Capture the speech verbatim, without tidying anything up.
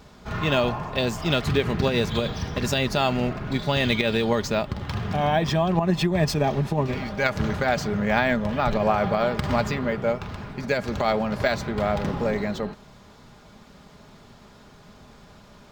you know, as, you know, two different players, but at the same time, when we playing together, it works out. All right, John, why don't you answer that one for me? He's definitely faster than me. I ain't, I'm not going to lie about it. It's my teammate, though. He's definitely probably one of the fastest people I've ever played against.